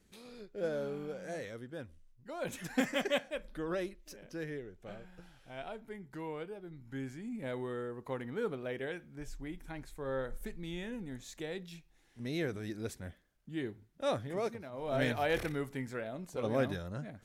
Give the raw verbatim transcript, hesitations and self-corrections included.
Uh, hey, how have you been? Good. Great yeah. to hear it, pal. Uh, I've been good. I've been busy. Uh, we're recording a little bit later this week. Thanks for fitting me in in your schedule. Me or the listener? You. Oh, you're welcome. You know, I, I, mean, I had to move things around. So, what am I doing, huh? Yeah.